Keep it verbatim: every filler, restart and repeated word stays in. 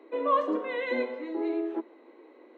must make